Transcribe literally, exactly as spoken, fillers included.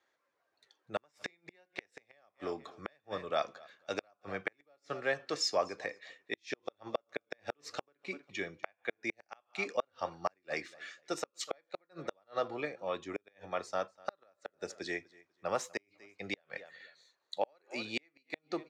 नमस्ते इंडिया, कैसे हैं आप लोग? मैं हूं अनुराग। अगर आप हमें पहली बार सुन रहे हैं तो स्वागत है। इस शो पर हम बात करते हैं हर उस खबर की जो इम्पैक्ट करती है आपकी और हमारी लाइफ। तो सब्सक्राइब का बटन दबाना ना भूलें और जुड़े रहें हमारे साथ हर रात साढ़े दस बजे नमस्ते इंडिया में। और ये वीकेंड तो